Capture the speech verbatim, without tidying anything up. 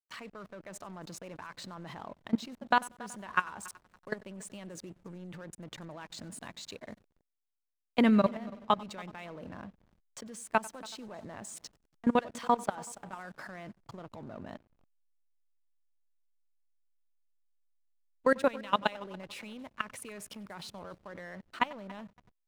hyper-focused on legislative action on the Hill, and she's the best person to ask where things stand as we careen towards midterm elections next year. In a moment, I'll be joined by Elena to discuss what she witnessed and what it tells us about our current political moment. We're joined now by Elena Treen, Axios congressional reporter. Hi, Elena.